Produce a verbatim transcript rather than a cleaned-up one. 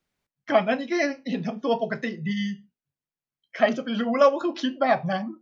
ก่อนหน้านี้ก็ยังเห็นทำตัวปกติดี ใครจะไปรู้เล่าว่าเขาคิดแบบนั้น